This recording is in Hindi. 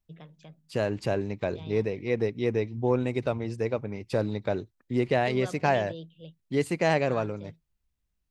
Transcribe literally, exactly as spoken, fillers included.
निकल चल। चल चल निकल, जा ये यहाँ देख से। ये देख ये देख, बोलने की तमीज देख अपनी, चल निकल। ये क्या है, तू ये सिखाया अपनी है? देख ले। ये सिखाया है घर हाँ वालों ने? चल।